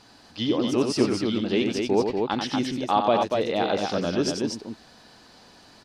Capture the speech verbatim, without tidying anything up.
und Soziologie in Regensburg. Anschließend arbeitete er als Journalist und